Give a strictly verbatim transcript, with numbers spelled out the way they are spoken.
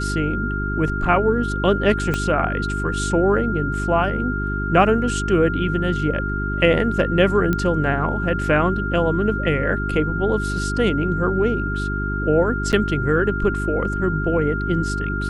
seemed, with powers unexercised for soaring and flying, not understood even as yet, and that never until now had found an element of air capable of sustaining her wings, or tempting her to put forth her buoyant instincts.